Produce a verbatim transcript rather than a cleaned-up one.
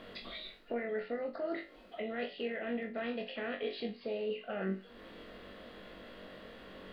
for a referral code, and right here under bind account it should say um,